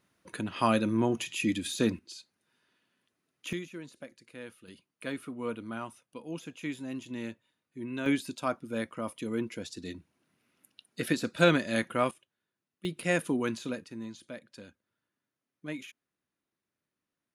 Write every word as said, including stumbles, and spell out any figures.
can hide a multitude of sins. Choose your inspector carefully. Go for word of mouth, but also choose an engineer who knows the type of aircraft you're interested in. If it's a permit aircraft, be careful when selecting the inspector. Make sure